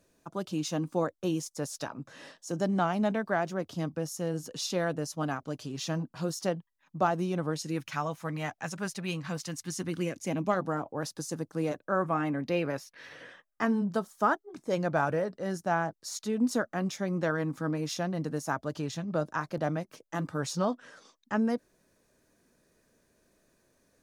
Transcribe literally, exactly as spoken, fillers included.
application for a system. So the nine undergraduate campuses share this one application hosted by the University of California, as opposed to being hosted specifically at Santa Barbara or specifically at Irvine or Davis. And the fun thing about it is that students are entering their information into this application, both academic and personal, and they